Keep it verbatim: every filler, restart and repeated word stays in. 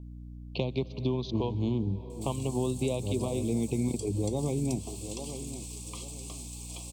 क्या गिफ्ट दूं उसको। हमने बोल दिया कि भाई मीटिंग में दे दिया भाई ने